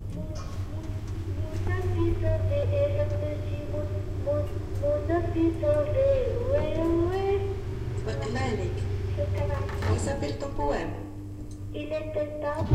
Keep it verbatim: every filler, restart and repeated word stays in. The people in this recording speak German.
Sua Lely, cosa per il tuo poema?